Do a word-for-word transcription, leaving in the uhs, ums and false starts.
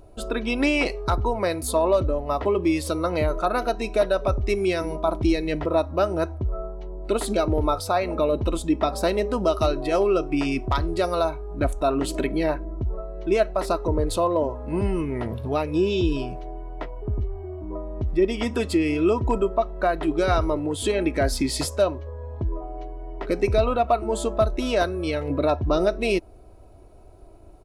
Terus gini aku main solo dong, aku lebih seneng ya, karena ketika dapat tim yang partiannya berat banget, terus nggak mau maksain, kalau terus dipaksain itu bakal jauh lebih panjang lah daftar lustriknya. Lihat pas aku main solo, hmm wangi. Jadi gitu cuy, lu kudu peka juga sama musuh yang dikasih sistem. Ketika lu dapat musuh partian yang berat banget nih,